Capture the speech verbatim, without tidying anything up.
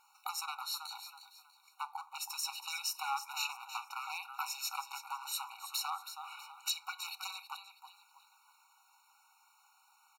a z radosti. Pokud byste se chtěli stát našimi patrony a získat tak bonusový obsah, případně chtěli